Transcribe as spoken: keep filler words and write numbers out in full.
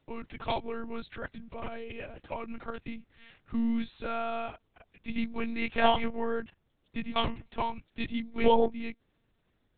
The Cobbler was directed by uh, Todd McCarthy, who's uh, did he win the Academy Award? Did he, Tom? Tom did he win well, the